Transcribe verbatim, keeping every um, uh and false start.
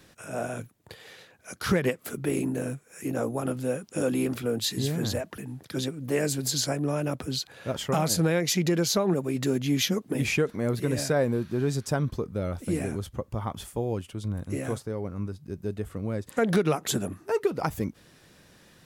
uh, credit for being, uh, you know, one of the early influences yeah. for Zeppelin, because theirs was the same lineup as That's right. us, and they actually did a song that we did, You Shook Me. You Shook Me. I was going to yeah. say, there, there is a template there, I think, yeah. that was p- perhaps forged, wasn't it? And yeah. of course, they all went on the, the, the different ways. And good luck to them. And good, I think.